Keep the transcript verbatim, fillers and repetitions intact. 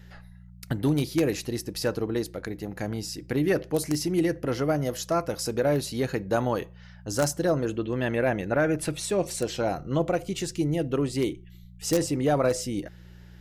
Дуня Херыч, триста пятьдесят рублей с покрытием комиссии. Привет, после семи лет проживания в Штатах собираюсь ехать домой. Застрял между двумя мирами. Нравится все в США, но практически нет друзей. Вся семья в России.